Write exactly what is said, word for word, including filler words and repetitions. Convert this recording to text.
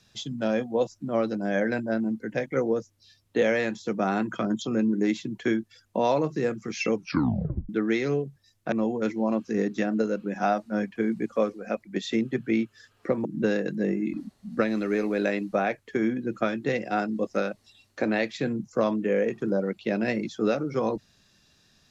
now with Northern Ireland, and in particular with Derry and Strabane Council, in relation to all of the infrastructure. The rail, I know, is one of the agenda that we have now too, because we have to be seen to be from the, the bringing the railway line back to the county, and with a connection from Derry to Letterkenny. So that is all